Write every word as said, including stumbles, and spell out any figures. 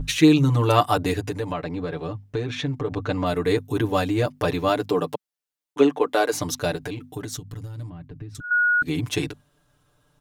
റഷ്യയിൽ നിന്നുള്ള അദ്ദേഹത്തിന്റെ മടങ്ങിവരവ് പേർഷ്യൻ പ്രഭുക്കന്മാരുടെ ഒരു വലിയ പരിവാരത്തോടൊപ്പം മുഗൾ കൊട്ടാര സംസ്കാരത്തിൽ ഒരു സുപ്രധാന മാറ്റത്തെ സൂചിപ്പിക്കുകയും ചെയ്തു.